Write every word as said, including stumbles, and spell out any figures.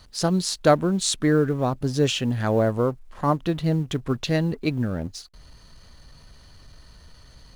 Some stubborn spirit of opposition, however, prompted him to pretend ignorance.